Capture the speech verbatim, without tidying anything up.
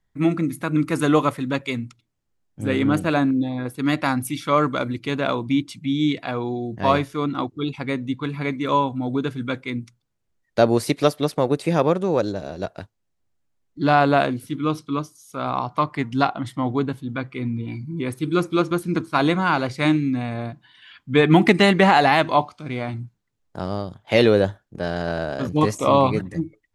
ممكن تستخدم كذا لغة في الباك اند، زي امم. مثلا سمعت عن سي شارب قبل كده، او بي اتش بي، او ايوه. بايثون، او كل الحاجات دي كل الحاجات دي اه موجودة في الباك اند. طب وسي بلس بلس موجود فيها برضو ولا لا؟ لا لا، السي بلس بلس اعتقد لا مش موجودة في الباك اند. يعني هي سي بلس بلس بس انت بتتعلمها علشان آه، ب- ممكن تعمل بيها العاب اكتر يعني. اه حلو، ده ده بالظبط انترستنج اه. جدا.